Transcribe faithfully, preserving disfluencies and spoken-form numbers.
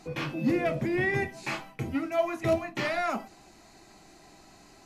Yeah, bitch, you know it's going down.